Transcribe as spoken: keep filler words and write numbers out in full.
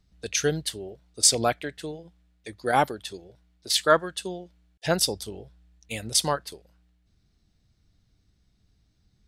the Trim tool, the Selector tool, the Grabber tool, the Scrubber tool, Pencil tool, and the Smart tool.